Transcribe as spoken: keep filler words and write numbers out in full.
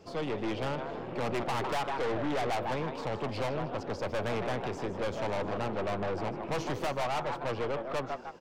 Ça, il y a des gens qui ont des pancartes « Oui à la vingt » qui sont toutes jaunes parce que ça fait vingt ans que c'est sur l'ordonnance de leur maison. Moi, je suis favorable à ce projet-là comme